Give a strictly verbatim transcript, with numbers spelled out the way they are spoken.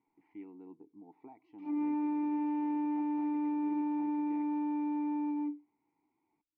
feel a little bit more flexion on laser release, whereas if I'm trying to hit a really high trajectory,